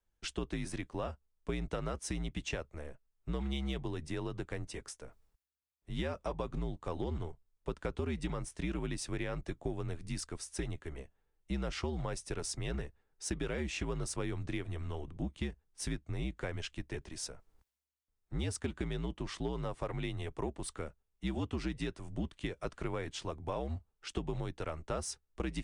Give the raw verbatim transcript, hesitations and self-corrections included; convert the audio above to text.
Что-то изрекла, по интонации непечатная, но мне не было дела до контекста. Я обогнул колонну, под которой демонстрировались варианты кованых дисков с ценниками, и нашел мастера смены, собирающего на своем древнем ноутбуке цветные камешки Тетриса. Несколько минут ушло на оформление пропуска, и вот уже дед в будке открывает шлагбаум, чтобы мой тарантас продефилировал.